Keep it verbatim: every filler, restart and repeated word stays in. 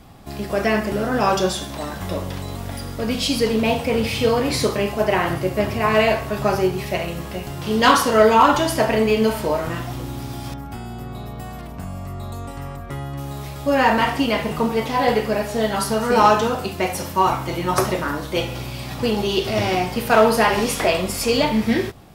Il quadrante dell'orologio a supporto. Ho deciso di mettere i fiori sopra il quadrante per creare qualcosa di differente. Il nostro orologio sta prendendo forma. Ora Martina, per completare la decorazione del nostro orologio, sì, il pezzo forte, le nostre malte, quindi eh, ti farò usare gli stencil. Mm-hmm.